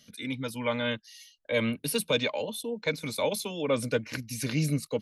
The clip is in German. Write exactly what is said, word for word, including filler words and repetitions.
jetzt eh nicht mehr so lange. Ähm, ist es bei dir auch so? Kennst du das auch so? Oder sind da diese Riesenskorpione